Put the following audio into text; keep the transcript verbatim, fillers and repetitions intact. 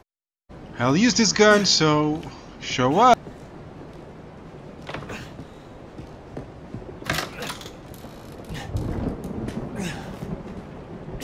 I'll use this gun, so show up.